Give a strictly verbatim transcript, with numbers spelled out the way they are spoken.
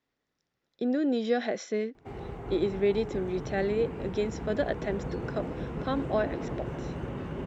Indonesia has said IT is ready to retaliate against further attempts to curb palm oil exports